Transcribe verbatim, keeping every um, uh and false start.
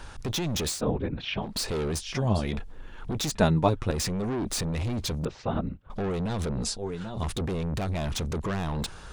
The ginger sold in the shops here is dried, which is done by placing the roots in the heat of the fun or in ovens after being dug out of the ground.